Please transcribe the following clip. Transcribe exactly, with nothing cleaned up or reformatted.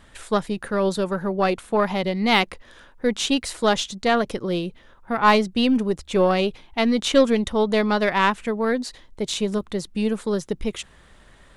fluffy curls over her white forehead and neck, her cheeks flushed delicately, her eyes beamed with joy, and the children told their mother afterwards that she looked as beautiful as the picture.